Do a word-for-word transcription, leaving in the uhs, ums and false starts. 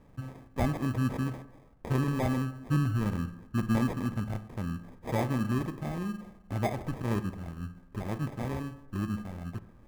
Ganz intensiv kennenlernen, hinhören, mit Menschen in Kontakt kommen, Sorgen und Nöte teilen, aber auch die Freuden teilen, Glauben feiern, Leben feiern.